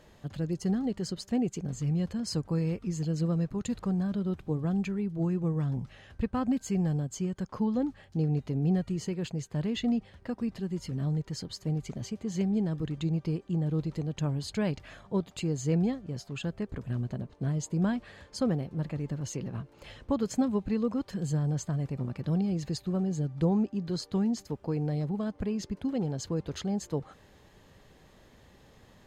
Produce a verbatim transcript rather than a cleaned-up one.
А традиционалните собственици на земјата со кои изразуваме почит кон народот Вурунджери Вој Вурунг, припадници на нацијата Кулен, нивните минати и сегашни старешини, како и традиционалните собственици на сите земји на абориджините и народите на Торес Стрейт, од чија земја ја слушате програмата на петнаесети мај со мене Маргарита Василева. Подоцна во прилогот за настанете во Македонија известуваме за Дом и достоинство кои најавуваат преиспитување на своето членство